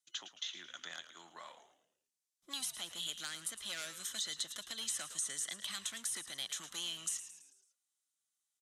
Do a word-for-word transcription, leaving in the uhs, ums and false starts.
talk to you about your role. Newspaper headlines appear over footage of the police officers encountering supernatural beings.